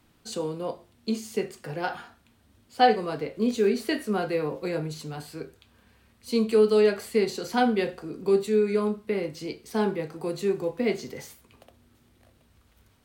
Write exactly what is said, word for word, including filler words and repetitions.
章のいっ節から最後までにじゅういっ節までをお読みします。新共同訳聖書さんびゃくごじゅうよんページ、さんびゃくごじゅうごページです。